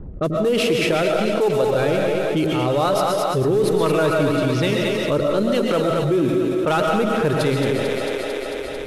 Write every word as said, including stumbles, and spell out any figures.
अपने शिक्षार्थी को बताएं कि आवास, रोजमर्रा की चीजें और अन्य प्रमुख बिल प्राथमिक खर्चे हैं।